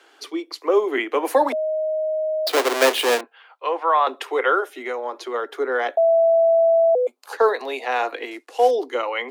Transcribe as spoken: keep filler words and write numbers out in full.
this week's movie. But before we, so I'm going to mention over on Twitter, if you go onto our Twitter at, we currently have a poll going